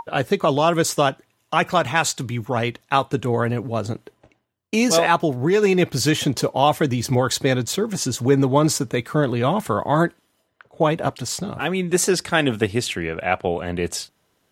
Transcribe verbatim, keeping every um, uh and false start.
I think a lot of us thought iCloud has to be right out the door, and it wasn't. Is well, Apple really in a position to offer these more expanded services when the ones that they currently offer aren't quite up to snuff? I mean, this is kind of the history of Apple and its